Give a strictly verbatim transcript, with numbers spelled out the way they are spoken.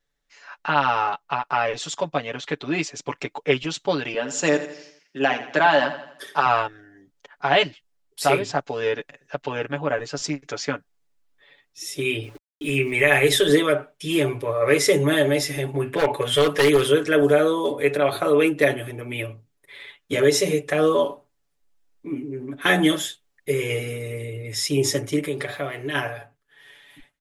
a, a- a esos compañeros que tú dices, porque co- ellos podrían ser la entrada a, mm, a él, ¿sabes? Sí, A poder, a poder mejorar esa situación. sí. Y mirá, eso lleva tiempo. A veces nueve meses es muy poco. Yo te digo, yo he laburado, he trabajado veinte años en lo mío. Y a veces he estado mm, años eh, sin sentir que encajaba en nada.